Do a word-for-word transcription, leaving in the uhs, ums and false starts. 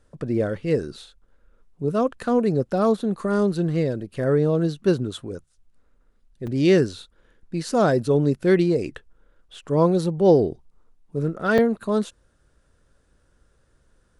property are his, without counting a thousand crowns in hand to carry on his business with. And he is, besides, only thirty-eight, strong as a bull, with an iron constitution.